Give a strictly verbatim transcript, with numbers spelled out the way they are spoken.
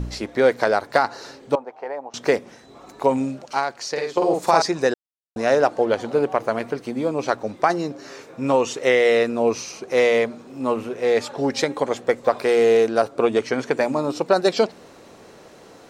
municipio de Calarcá, donde queremos que con acceso fácil de la comunidad de la población del departamento del Quindío nos acompañen, nos, eh, nos, eh, nos eh, escuchen con respecto a que las proyecciones que tenemos en nuestro plan de acción.